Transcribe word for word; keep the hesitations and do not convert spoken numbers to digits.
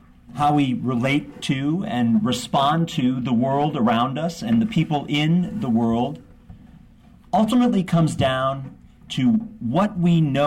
how we relate to and respond to the world around us and the people in the world ultimately comes down to what we know